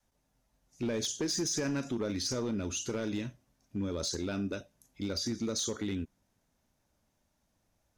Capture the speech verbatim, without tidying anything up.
La especie se ha naturalizado en Australia, Nueva Zelanda y las Islas Sorling.